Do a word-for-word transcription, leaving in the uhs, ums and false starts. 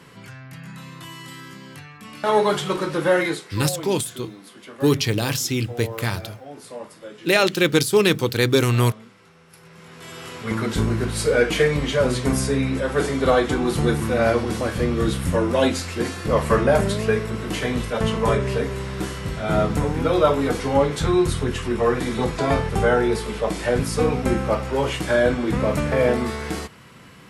Nascosto può celarsi il peccato. Le altre persone potrebbero non. We could we could uh, change, as you can see, everything that I do is with uh, with my fingers for right click or for left click. We could change that to right click. Um, but below that we have drawing tools, which we've already looked at. The various, we've got pencil, we've got brush pen, we've got pen.